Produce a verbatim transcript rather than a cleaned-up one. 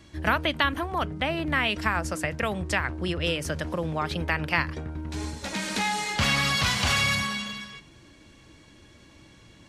เราติดตามทั้งหมดได้ในข่าวสดสายตรงจาก วี โอ เอ สดจากกรุงวอชิงตันค่ะ